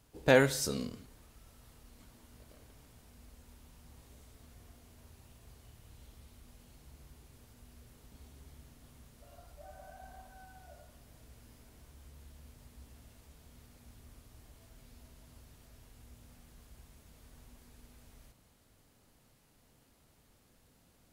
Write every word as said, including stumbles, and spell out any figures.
person,